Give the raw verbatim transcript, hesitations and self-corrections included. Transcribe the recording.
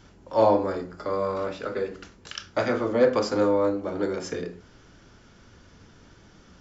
oh my gosh okay I have a very personal one but I'm not gonna say it